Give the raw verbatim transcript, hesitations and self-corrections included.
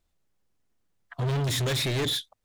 Onun dışında şehir